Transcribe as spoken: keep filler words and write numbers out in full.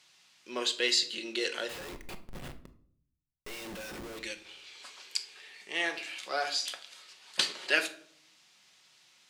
most basic you can get, I think. And uh, they're really good. And last, Def